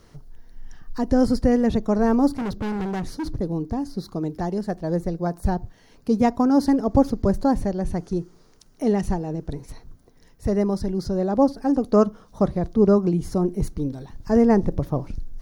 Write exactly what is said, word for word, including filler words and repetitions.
A todos ustedes les recordamos que nos pueden mandar sus preguntas, sus comentarios a través del WhatsApp que ya conocen o, por supuesto, hacerlas aquí en la sala de prensa. Cedemos el uso de la voz al doctor Jorge Arturo Glisson Espíndola. Adelante, por favor.